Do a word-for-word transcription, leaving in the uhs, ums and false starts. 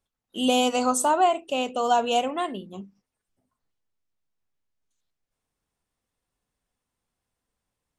Le dejó saber que todavía era una niña.